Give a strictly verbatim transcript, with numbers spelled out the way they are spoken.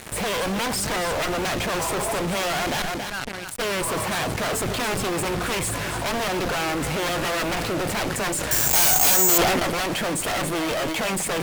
in Moscow on the metro system here, and after a series of attacks, security was increased on the underground here. There were metal detectors on the, on the entrance to every uh, train station.